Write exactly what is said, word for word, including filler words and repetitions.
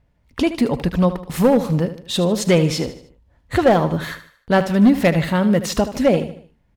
Klikt u op de knop Volgende zoals deze. Geweldig! Laten we nu verder gaan met stap twee.